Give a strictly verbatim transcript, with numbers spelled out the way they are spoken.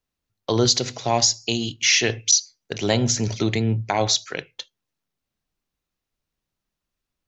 A list of Class A ships with lengths including bowsprit.